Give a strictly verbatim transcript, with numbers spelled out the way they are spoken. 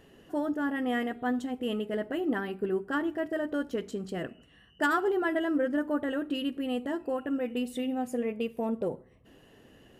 Phone ద్వారానే ఆయన పంచాయతీ ఎన్నికలపై నాయకులు కార్యకర్తలతో చర్చించారు. కావలి మండలం రుద్రకోటలో టీడీపీ నేత కోటంరెడ్డి శ్రీనివాసులరెడ్డి ఫోన్తో